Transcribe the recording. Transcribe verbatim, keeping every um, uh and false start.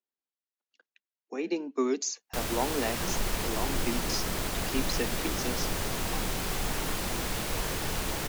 Wading birds have long legs and long beaks to keep their feces on.